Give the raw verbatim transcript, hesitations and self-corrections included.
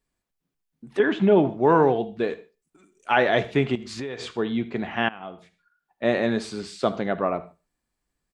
there's no world that I, I think exists where you can have, and, and this is something I brought up